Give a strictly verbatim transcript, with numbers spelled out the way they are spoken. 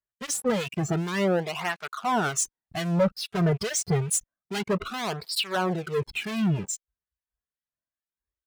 This lake is a mile and a half across and looks from a distance like a pond surrounded with trees.